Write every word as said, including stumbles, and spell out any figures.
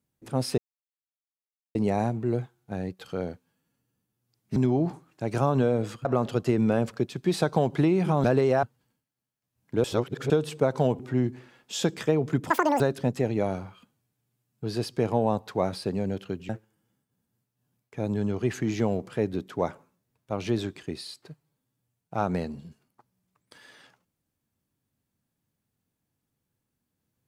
être enseignable, à être nous, ta grande œuvre entre tes mains, pour que tu puisses accomplir en aléa le que tu peux accomplir plus secret au plus profond de nos êtres intérieurs. Nous espérons en toi, Seigneur notre Dieu, car nous nous réfugions auprès de toi, par Jésus-Christ. Amen.